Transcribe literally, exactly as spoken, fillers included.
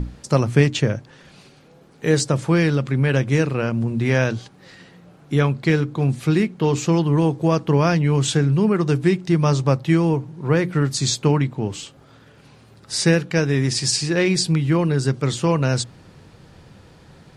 Hasta la fecha, esta fue la Primera Guerra Mundial. Y aunque el conflicto solo duró cuatro años, el número de víctimas batió récords históricos. Cerca de dieciséis millones de personas